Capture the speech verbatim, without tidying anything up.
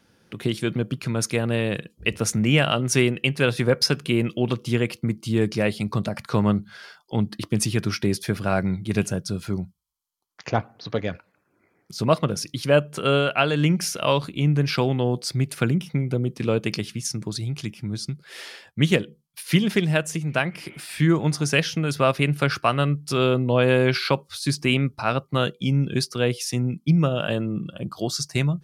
okay, ich würde mir BigCommerce gerne etwas näher ansehen, entweder auf die Website gehen oder direkt mit dir gleich in Kontakt kommen. Und ich bin sicher, du stehst für Fragen jederzeit zur Verfügung. Klar, super gern. So machen wir das. Ich werde äh, alle Links auch in den Shownotes mit verlinken, damit die Leute gleich wissen, wo sie hinklicken müssen. Michael, vielen, vielen herzlichen Dank für unsere Session. Es war auf jeden Fall spannend. Äh, neue Shop-System-Partner in Österreich sind immer ein, ein großes Thema.